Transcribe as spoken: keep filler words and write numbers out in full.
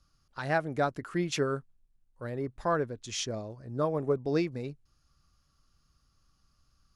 I haven't got the creature or any part of it to show, and no one would believe me.